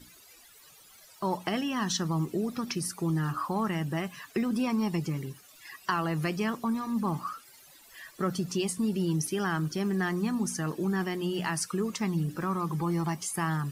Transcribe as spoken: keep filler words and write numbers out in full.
O Eliášovom útočisku na Chórebe ľudia nevedeli, ale vedel o ňom Boh. Proti tiesnivým silám temna nemusel unavený a skľúčený prorok bojovať sám.